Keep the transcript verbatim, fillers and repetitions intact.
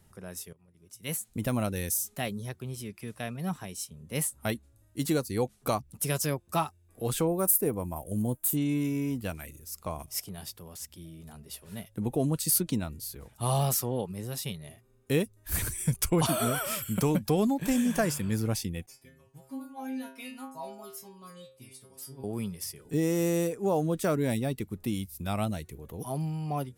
クラジオ森口です。三田村です。だいにひゃくにじゅうきゅうかいめの配信です。はい。いちがつよっか。いちがつよっか。お正月といえばまあお餅じゃないですか。好きな人は好きなんでしょうね。で僕お餅好きなんですよ。ああそう珍しいね。えどういうどどの点に対して珍しいねって言ってるの？僕の周りだけなんかあんまりそんなにっていう人がすごい多いんですよ。えー、うわお餅あるやん焼いて食っていいってならないってこと？あんまり